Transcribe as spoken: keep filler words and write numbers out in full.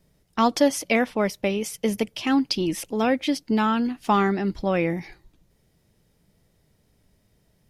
Altus Air Force Base is the county's largest non-farm employer.